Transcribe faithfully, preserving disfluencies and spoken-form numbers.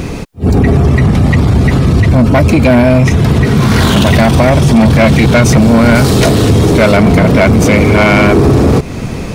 Selamat pagi guys, apa kabar? Semoga kita semua dalam keadaan sehat,